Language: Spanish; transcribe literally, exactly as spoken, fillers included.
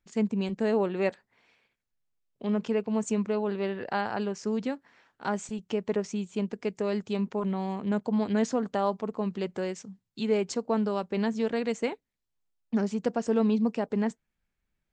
sentimiento de volver. Uno quiere como siempre volver a, a lo suyo, así que, pero sí siento que todo el tiempo no, no como, no he soltado por completo eso. Y de hecho, cuando apenas yo regresé, no sé si te pasó lo mismo, que apenas